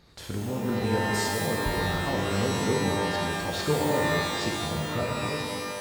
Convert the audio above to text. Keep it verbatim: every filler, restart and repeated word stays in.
För då var väl det ett svar på den här. Ja, det var dumt att man skulle ta skada och sitta på skärmen.